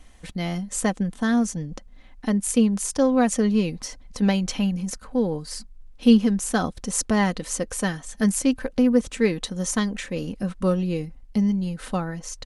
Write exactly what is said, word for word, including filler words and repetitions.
near seven thousand, and seemed still resolute to maintain his cause. He himself despaired of success, and secretly withdrew to the sanctuary of Beaulieu in the New Forest.